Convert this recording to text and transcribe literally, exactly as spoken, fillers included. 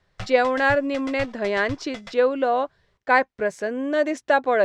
जेवणार निमणें धयांत शीत जेवलों काय प्रसन्न दिसता पळय.